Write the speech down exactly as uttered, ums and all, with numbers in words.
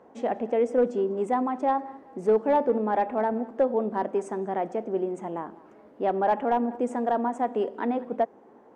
एकोणीसशे अठ्ठेचाळीस रोजी निजामाच्या जोखडातून मराठवाडा मुक्त होऊन भारतीय संघराज्यात विलीन झाला। या मराठवाडा मुक्ती संग्रामासाठी अनेक हुतात्मा